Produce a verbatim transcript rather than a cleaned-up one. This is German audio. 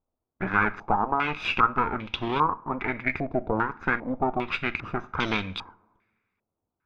Bereits damals stand er im Tor und entwickelte dort sein überdurchschnittliches Talent.